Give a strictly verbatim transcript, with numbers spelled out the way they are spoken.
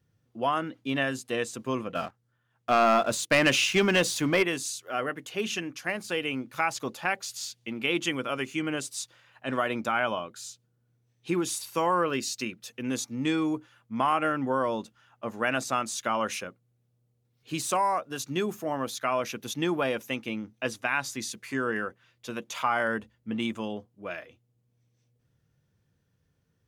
Juan Inés de Sepúlveda, uh, a Spanish humanist who made his uh, reputation translating classical texts, engaging with other humanists, and writing dialogues. He was thoroughly steeped in this new, modern world of Renaissance scholarship. He saw this new form of scholarship, this new way of thinking, as vastly superior to the tired medieval way.